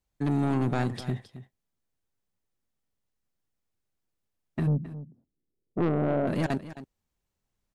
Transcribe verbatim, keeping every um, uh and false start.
Limonlu belki. Evet. Ee, yani